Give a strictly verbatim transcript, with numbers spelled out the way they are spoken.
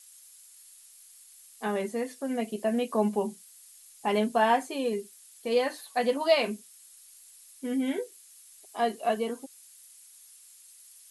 A veces, pues, me quitan mi compu. Salen fácil. Si ayer ayer jugué. Ujú. A ayer ju